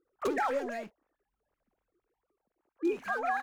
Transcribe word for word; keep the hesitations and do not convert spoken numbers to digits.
คุณจะเอายังไงอีกครั้งนะ